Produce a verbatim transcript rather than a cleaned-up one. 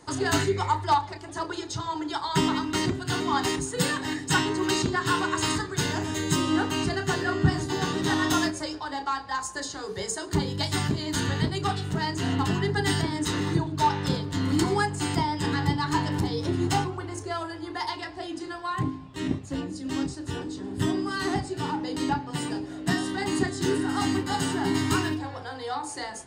Girls, you got a block, I can tell by your charm and your arm, but I'm looking for the one. See ya? Talking to me, she the hammer, I see Serena, Tina, Jennifer Lopez, walking, and I gotta take all that bad, that's the showbiz. Okay, get your kids, but then they got your friends. I'm holding for the dance, we all got it. We all went to stand, and then I had to pay. If you ever with this girl, then you better get paid, you know why? Take too much to touch her. From my head, she got a baby that buster. Best friend said she used to up with us. I don't care what none of y'all says.